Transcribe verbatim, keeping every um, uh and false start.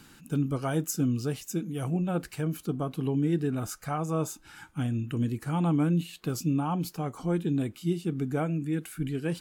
Denn bereits im sechzehnten Jahrhundert kämpfte Bartolomé de las Casas, ein Dominikanermönch, dessen Namenstag heute in der Kirche begangen wird, für die Rechte